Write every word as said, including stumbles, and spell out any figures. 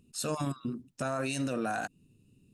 Son, estaba viendo la,